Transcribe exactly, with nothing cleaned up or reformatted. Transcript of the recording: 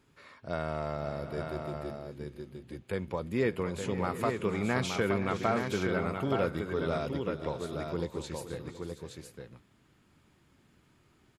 Uh, de, de, de, de, de, de tempo addietro, insomma, ha fatto rinascere una parte della natura di quella, di quel posto, di quell'ecosistema.